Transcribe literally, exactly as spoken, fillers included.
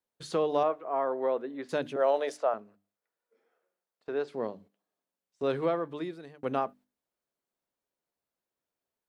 You so loved our world that you sent your only Son to this world, so that whoever believes in him would not